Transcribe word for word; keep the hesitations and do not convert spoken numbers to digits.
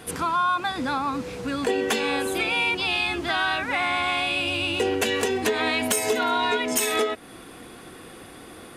Come along, we'll be dancing in the rain.